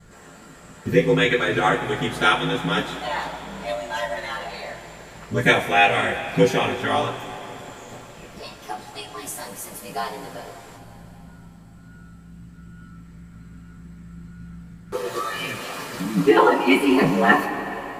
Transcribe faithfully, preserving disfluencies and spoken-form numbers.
You think we'll make it by dark if we keep stopping this much? Yeah, and we might run out of air. Look how flat our push on it, Charlotte. Can't completely sunk since we got in the boat. Bill and Izzy have left.